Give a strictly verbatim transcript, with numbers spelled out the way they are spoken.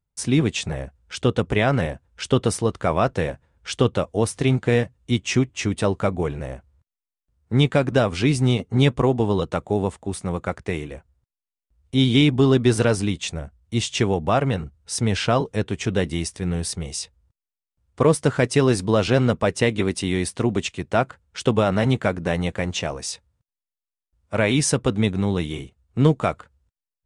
сливочное, что-то пряное, что-то сладковатое, что-то остренькое и чуть-чуть алкогольное. Никогда в жизни не пробовала такого вкусного коктейля. И ей было безразлично, из чего бармен смешал эту чудодейственную смесь. Просто хотелось блаженно потягивать ее из трубочки так, чтобы она никогда не кончалась. Раиса подмигнула ей. «Ну как?